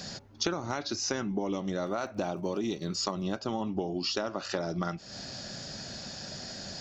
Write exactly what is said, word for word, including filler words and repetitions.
چرا هرچه سن بالا می رود درباره انسانیتمان باهوشتر و خردمند